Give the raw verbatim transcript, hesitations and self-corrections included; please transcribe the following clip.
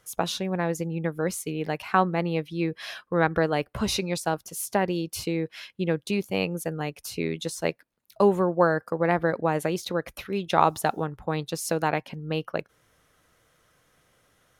especially when I was in university. Like, how many of you remember like pushing yourself to study, to, you know, do things and like to just like overwork or whatever it was. I used to work three jobs at one point just so that I can make like